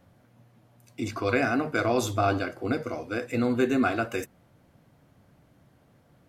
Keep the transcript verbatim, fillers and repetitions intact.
Il coreano però sbaglia alcune prove e non vede mai la testa.